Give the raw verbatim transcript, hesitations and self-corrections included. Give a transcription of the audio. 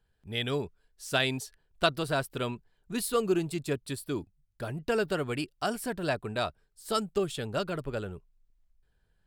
నేను సైన్స్, తత్వశాస్త్రం, విశ్వం గురించి చర్చిస్తూ గంటల తరబడి అలసట లేకుండా సంతోషంగా గడపగలను.